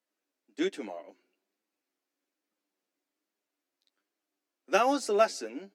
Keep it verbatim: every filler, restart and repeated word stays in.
do tomorrow. That was the lesson